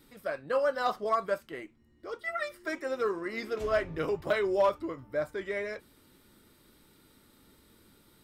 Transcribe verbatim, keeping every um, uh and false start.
that no one else will investigate. Don't you really think that there's a reason why nobody wants to investigate it?